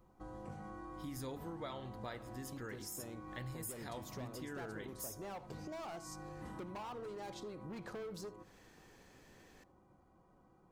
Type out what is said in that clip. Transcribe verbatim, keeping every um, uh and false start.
He's overwhelmed by the disgrace, and his health deteriorates. Like now, plus the modeling actually recurves it.